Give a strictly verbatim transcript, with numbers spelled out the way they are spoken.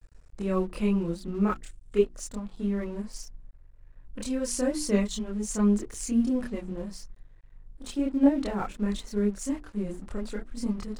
The old king was much vexed on hearing this, but he was so certain of his son's exceeding cleverness that he had no doubt matters were exactly as the prince represented.